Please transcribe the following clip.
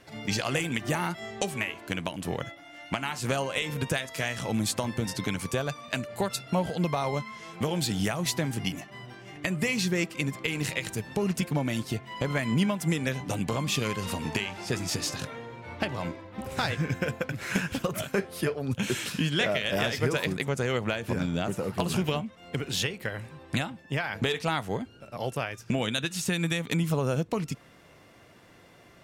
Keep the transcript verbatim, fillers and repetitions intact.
die ze alleen met ja of nee kunnen beantwoorden. Waarna ze wel even de tijd krijgen om hun standpunten te kunnen vertellen en kort mogen onderbouwen waarom ze jouw stem verdienen. En deze week in het enige echte politieke momentje hebben wij niemand minder dan Bram Schreuder van D zesenzestig. Hi Bram. Hi. Dat je onder... Lekker, ja, hè? Ja, ja, ik, word echt, ik word er heel erg blij van, ja, inderdaad. Alles goed, Bram? Zeker. Ja? Ja. Ben je er klaar voor? Altijd. Mooi. Nou, dit is in ieder geval het politiek